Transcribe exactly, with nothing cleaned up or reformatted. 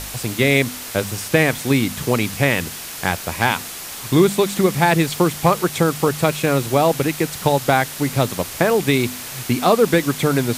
passing game as the Stamps lead twenty ten at the half. Lewis looks to have had his first punt return for a touchdown as well, but it gets called back because of a penalty. The other big return in this